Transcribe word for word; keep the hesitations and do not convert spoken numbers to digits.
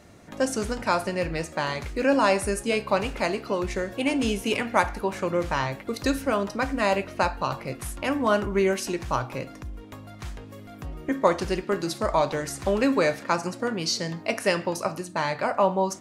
The Susan Calsden Hermes bag utilizes the iconic Kelly closure in an easy and practical shoulder bag with two front magnetic flap pockets and one rear slip pocket. Reportedly produced for others only with Calsden's permission, examples of this bag are almost